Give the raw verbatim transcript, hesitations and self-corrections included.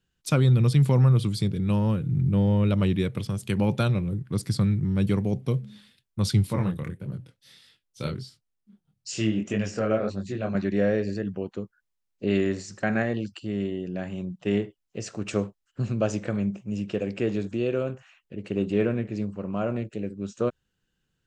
sabiendo, no se informan lo suficiente. No, no la mayoría de personas que votan o los que son mayor voto no se informan correctamente, ¿sabes? Sí, tienes toda la razón. Sí, la mayoría de veces el voto es gana el que la gente escuchó, básicamente. Ni siquiera el que ellos vieron, el que leyeron, el que se informaron, el que les gustó.